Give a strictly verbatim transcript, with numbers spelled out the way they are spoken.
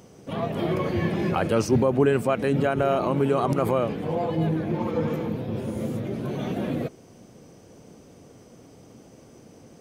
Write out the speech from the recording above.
aca suba bu leen fàtte Ndianda un million am na fa